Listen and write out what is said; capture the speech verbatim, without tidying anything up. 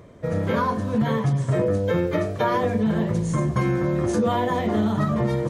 Half nights, paradise, it's what I love.